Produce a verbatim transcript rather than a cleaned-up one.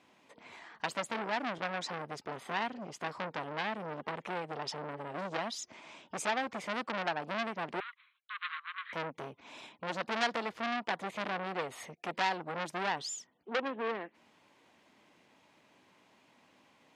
Hasta este lugar nos vamos a desplazar, está junto al mar en el Parque de las Almadrabillas y se ha bautizado como la Ballena de Gabriel y de la Buena Gente. Nos atiende al teléfono Patricia Ramírez. ¿Qué tal? Buenos días. Buenos días.